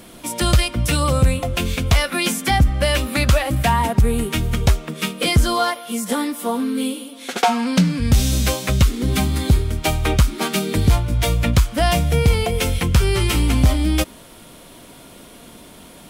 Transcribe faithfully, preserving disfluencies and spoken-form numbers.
To victory, every step, every breath I breathe is what He's done for me. Mm-hmm.